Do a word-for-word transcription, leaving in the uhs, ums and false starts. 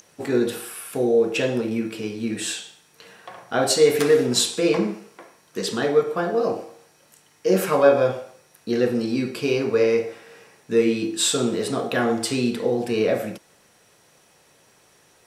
good for general U K use. I would say if you live in Spain, this might work quite well. If, however, you live in the U K where the sun is not guaranteed all day every day,